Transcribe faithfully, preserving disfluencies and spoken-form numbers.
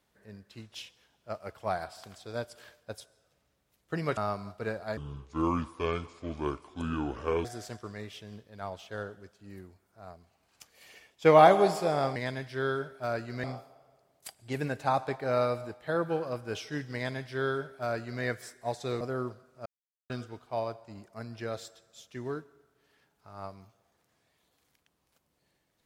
and teach a, a class. And so that's that's pretty much, um, but I, I'm very thankful that Cleo has this information, and I'll share it with you. Um, so I was a manager, uh, you may, given the topic of the parable of the shrewd manager, uh, you may have also, other uh, versions will call it the unjust steward. Um,